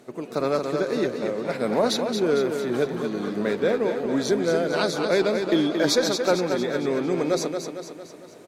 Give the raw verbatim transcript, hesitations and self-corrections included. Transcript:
كل قرارات فدائية ونحن نواصل في هذا الميدان ويلزمنا نعزو أيضا الأساس القانوني لأنه نوم النصر